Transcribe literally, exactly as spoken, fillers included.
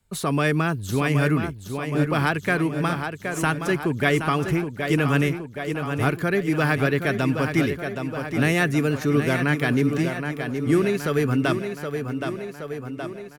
समयमा ज्वाइँहरूले उपहारका रूपमा साँच्चैको गाई पाउँथे, किनभने भर्खरै विवाह गरेका दम्पतिले नयाँ जीवन सुरु गर्नका निम्ति यो नै सबैभन्दा सबैभन्दा सबैभन्दा